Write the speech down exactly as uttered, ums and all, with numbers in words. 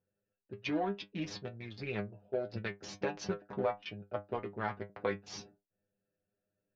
The George Eastman Museum holds an extensive collection of photographic plates.